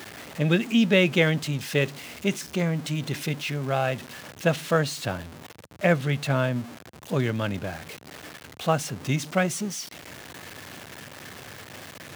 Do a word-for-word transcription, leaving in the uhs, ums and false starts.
And with eBay Guaranteed Fit, it's guaranteed to fit your ride the first time, every time, or your money back. Plus, at these prices,